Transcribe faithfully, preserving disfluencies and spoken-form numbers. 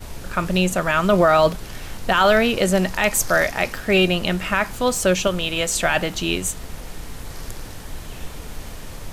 companies around the world, Valerie is an expert at creating impactful social media strategies.